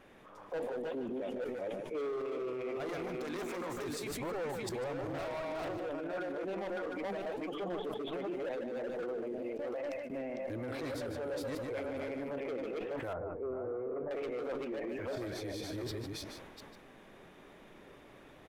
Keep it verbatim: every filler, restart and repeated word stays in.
O consulta, eh, ¿hay algún teléfono específico? No, no lo tenemos porque somos especialistas en emergencias. Claro. Sí, sí, sí, sí, sí.